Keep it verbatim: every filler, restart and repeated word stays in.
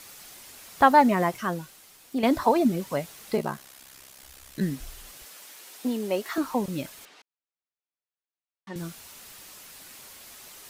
到外面来看了，你连头也没回，对吧？嗯，你没看后面。看呢？